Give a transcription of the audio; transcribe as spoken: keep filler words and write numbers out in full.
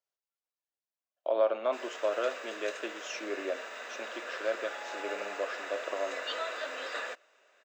Аларыннан дуслары, милләте йөз чүергән, чөнки кешеләр бәхетсезлегенең башында торганнар.